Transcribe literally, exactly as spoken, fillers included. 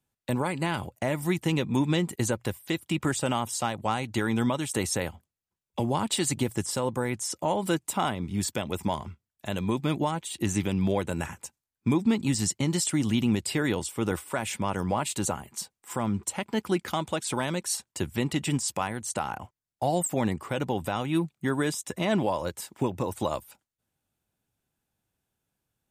And right now, everything at Movement is up to fifty percent off site-wide during their Mother's Day sale. A watch is a gift that celebrates all the time you spent with Mom. And a Movement watch is even more than that. Movement uses industry-leading materials for their fresh, modern watch designs, from technically complex ceramics to vintage-inspired style, all for an incredible value your wrist and wallet will both love.